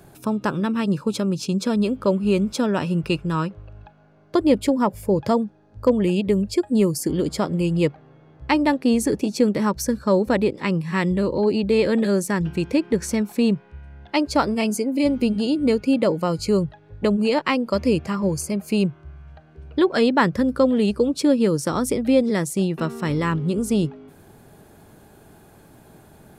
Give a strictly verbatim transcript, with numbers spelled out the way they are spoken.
phong tặng năm hai nghìn không trăm mười chín cho những cống hiến cho loại hình kịch nói. Tốt nghiệp trung học phổ thông, Công lý đứng trước nhiều sự lựa chọn nghề nghiệp. Anh đăng ký dự thị trường Đại học Sân khấu và Điện ảnh Hà Nội đơn giản vì thích được xem phim. Anh chọn ngành diễn viên vì nghĩ nếu thi đậu vào trường, đồng nghĩa anh có thể tha hồ xem phim. Lúc ấy bản thân Công lý cũng chưa hiểu rõ diễn viên là gì và phải làm những gì.